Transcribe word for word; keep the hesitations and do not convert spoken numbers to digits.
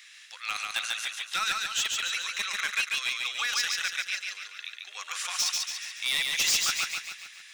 por las, las dificultades. Yo siempre digo, y que lo repito, y lo voy a seguir repitiendo, Cuba no es fácil, y hay muchísima gente